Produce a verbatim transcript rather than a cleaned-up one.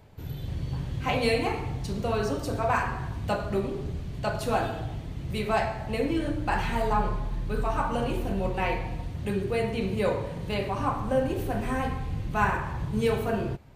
Hãy nhớ nhé, chúng tôi giúp cho các bạn tập đúng, tập chuẩn. Vì vậy, nếu như bạn hài lòng với khóa học Learn It phần một này, đừng quên tìm hiểu về khóa học Learn It phần hai và nhiều phần